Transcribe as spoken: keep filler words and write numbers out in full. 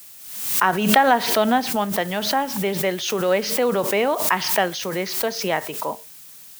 Habita las zonas montañosas desde el suroeste europeo hasta el sureste asiático.